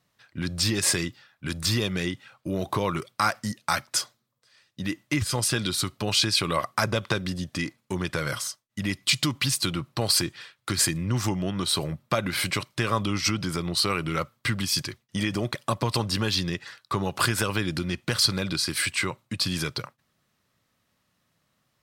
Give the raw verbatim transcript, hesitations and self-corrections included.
le D S A, le D M A ou encore le A I Act. Il est essentiel de se pencher sur leur adaptabilité au métaverse. Il est utopiste de penser que ces nouveaux mondes ne seront pas le futur terrain de jeu des annonceurs et de la publicité. Il est donc important d'imaginer comment préserver les données personnelles de ces futurs utilisateurs.